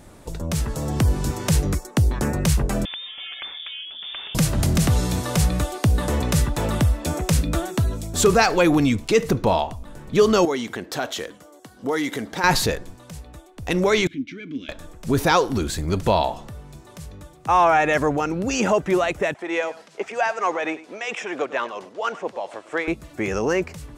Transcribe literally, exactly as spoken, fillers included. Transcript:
So that way when you get the ball, you'll know where you can touch it, where you can pass it, and where you can dribble it without losing the ball. All right, everyone, we hope you liked that video. If you haven't already, make sure to go download OneFootball for free via the link